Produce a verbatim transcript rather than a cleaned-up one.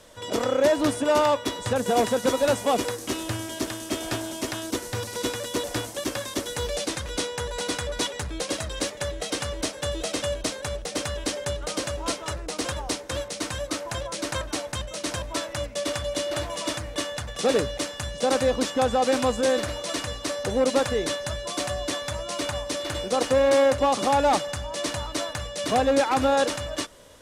ريزو سلام سلسلة وسلسلة مكان أسفل بله شربي خوش كازابين مزل غربتي البرطوفة خالة خالوي عمر